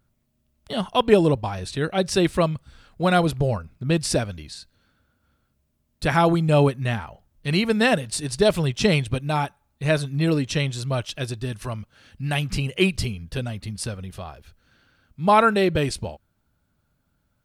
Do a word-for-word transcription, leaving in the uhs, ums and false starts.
you know, I'll be a little biased here. I'd say from when I was born, the mid-seventies, to how we know it now. And even then, it's it's definitely changed, but not it hasn't nearly changed as much as it did from nineteen eighteen to nineteen seventy-five. Modern-day baseball.